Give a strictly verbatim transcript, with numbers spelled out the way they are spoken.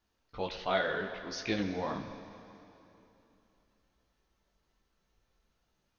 Caught fire, it was getting warm.